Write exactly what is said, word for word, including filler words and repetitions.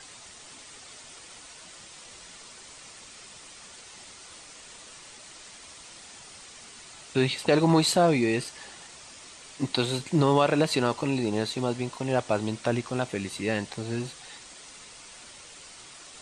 Tú dijiste algo muy sabio, es, entonces no va relacionado con el dinero, sino más bien con la paz mental y con la felicidad. Entonces,